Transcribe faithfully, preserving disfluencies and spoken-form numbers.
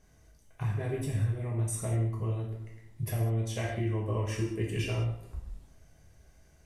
احمقی که همه را مسخره می‌کند می‌تواند شهری را به آشوب بکشاند.